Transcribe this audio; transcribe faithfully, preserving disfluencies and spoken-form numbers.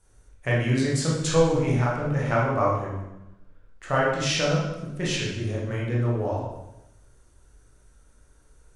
and using some tow he happened to have about him, tried to shut up the fissure he had made in the wall.